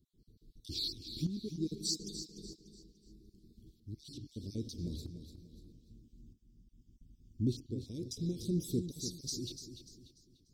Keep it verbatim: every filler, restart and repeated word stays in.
Ich liebe jetzt mich bereit machen. Mich bereit machen für das, was ich